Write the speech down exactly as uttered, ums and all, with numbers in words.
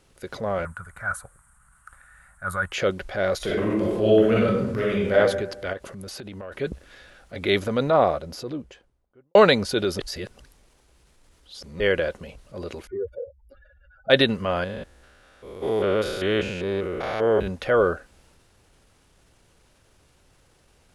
the climb to the castle. As I chugged past a group of old women bringing baskets back from the city market, I gave them a nod and salute. "Good morning, citizen." See it? Stared at me, a little fearful. I didn't mind. In terror.